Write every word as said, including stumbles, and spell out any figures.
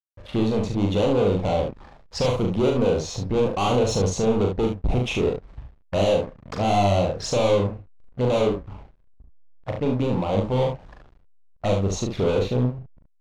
choosing to be genuine and kind. Self-forgiveness, being honest and seeing the big picture, right? Uh, so, you know, I think being mindful of the situation